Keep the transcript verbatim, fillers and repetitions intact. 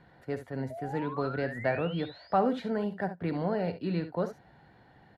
ответственности за любой вред здоровью, полученный как прямое или косвенное